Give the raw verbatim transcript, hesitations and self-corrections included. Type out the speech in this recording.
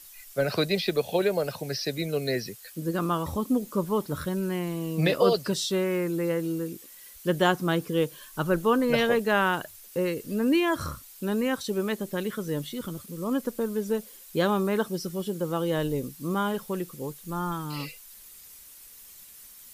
ואנחנו יודעים שבכל יום אנחנו מסבים לו נזק. זה גם מערכות מורכבות, לכן מאוד, מאוד קשה ל- לדעת מה יקרה. אבל בוא נהיה נכון. רגע, נניח, נניח שבאמת התהליך הזה ימשיך, אנחנו לא נטפל בזה, ים המלח בסופו של דבר ייעלם. מה יכול לקרות? מה...